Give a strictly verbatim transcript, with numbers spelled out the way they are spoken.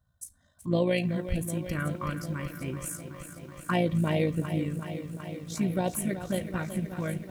lowering her pussy down onto my face. I admire the view. She rubs her clit back and forth,